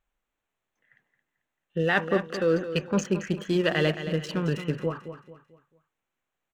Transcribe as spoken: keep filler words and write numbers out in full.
L'apoptose est consécutive à l'activation de ces voies.